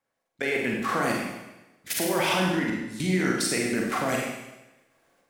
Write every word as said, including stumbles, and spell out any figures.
They had been praying. four hundred years they had been praying.